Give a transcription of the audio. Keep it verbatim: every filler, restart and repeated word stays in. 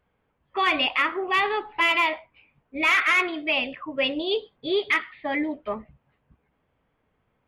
Cole ha jugado para la a nivel juvenil y absoluto.